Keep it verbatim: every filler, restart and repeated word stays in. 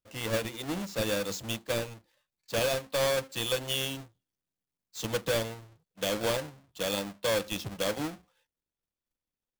Pagi hari ini saya resmikan Jalan Tol Cilenyi, Sumedang, Dawan, Jalan Tol Cisumdawu